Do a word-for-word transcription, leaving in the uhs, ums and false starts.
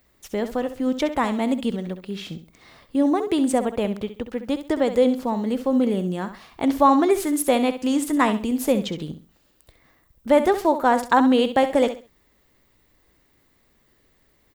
where for a future time and a given location. Human beings have attempted to predict the weather informally for millennia and formally since then at least the nineteenth century. Weather forecasts are made by collect